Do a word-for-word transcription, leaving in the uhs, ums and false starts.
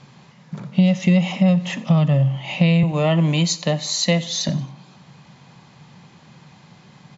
If you have to order, he will miss the session.